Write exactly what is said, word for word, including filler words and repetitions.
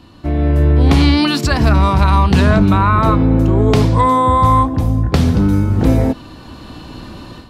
mm, just a hellhound at my door.